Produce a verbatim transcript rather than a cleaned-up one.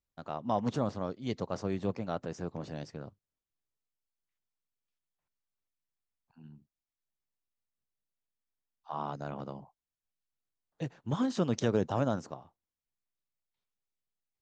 なんか、まあもちろんその家とかそういう条件があったりするかもしれないですけど。うん。ああ、なるほど。え、マンションの規約でダメなんですか？